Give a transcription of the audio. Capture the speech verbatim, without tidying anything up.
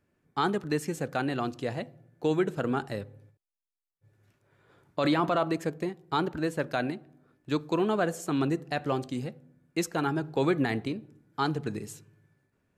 आंध्र प्रदेश की सरकार ने लॉन्च किया है कोविड फर्मा ऐप। और यहाँ पर आप देख सकते हैं आंध्र प्रदेश सरकार ने जो कोरोना वायरस से संबंधित ऐप लॉन्च की है इसका नाम है कोविड नाइन्टीन आंध्र प्रदेश।